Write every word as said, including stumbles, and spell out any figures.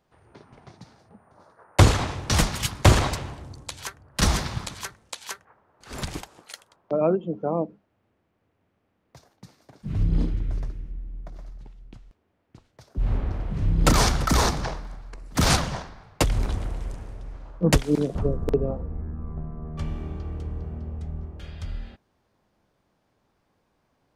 Kardeşim tamam.